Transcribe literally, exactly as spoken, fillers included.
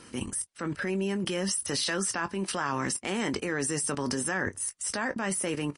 Things from premium gifts to show-stopping flowers and irresistible desserts. Start by saving